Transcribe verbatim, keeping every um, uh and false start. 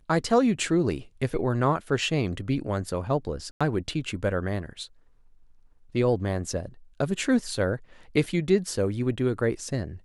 I tell you truly, if it were not for shame to beat one so helpless, I would teach you better manners." The old man said, "Of a truth, sir, if you did so, you would do a great sin.